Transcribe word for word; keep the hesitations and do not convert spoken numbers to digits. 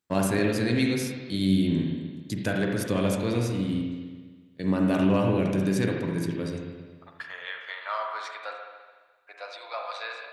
base de los enemigos y quitarle pues todas las cosas y eh, mandarlo a jugar desde cero, por decirlo así. Ok, ok, no, pues qué tal, qué tal si jugamos ese.